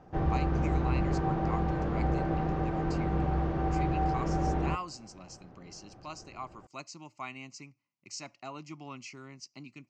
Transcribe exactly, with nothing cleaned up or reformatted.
Buy clear liners or doctor-directed and delivered to your door. Treatment costs thousands less than braces, plus they offer flexible financing, accept eligible insurance, and you can